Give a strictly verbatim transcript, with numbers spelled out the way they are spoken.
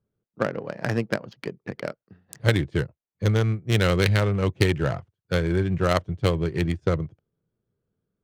right away. I think that was a good pickup. I do too. And then, you know, they had an okay draft. Uh, they didn't draft until the eighty-seventh